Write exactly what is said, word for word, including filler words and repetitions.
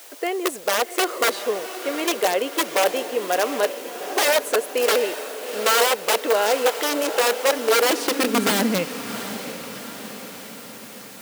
وطن اس بات سے خوش ہوں کہ میری گاڑی کی باڈی کی مرمت بہت سستی رہی. میرا بٹوا یقینی طور پر میرا شکر گزار ہے.